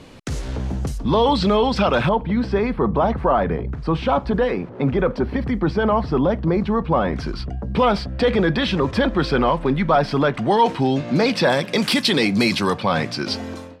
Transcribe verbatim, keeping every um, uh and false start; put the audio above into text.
Lowe's knows how to help you save for Black Friday, so shop today and get up to fifty percent off select major appliances. Plus, take an additional ten percent off when you buy select Whirlpool, Maytag, and KitchenAid major appliances.